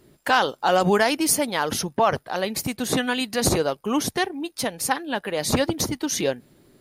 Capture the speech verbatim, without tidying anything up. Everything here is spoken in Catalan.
Cal elaborar i dissenyar el suport a la institucionalització del clúster mitjançant la creació d'institucions.